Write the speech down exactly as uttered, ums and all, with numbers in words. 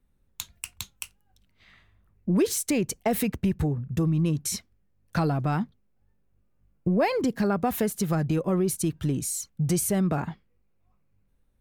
Which state Efik people dominate? Calabar. When the Calabar festival dey always take place? December.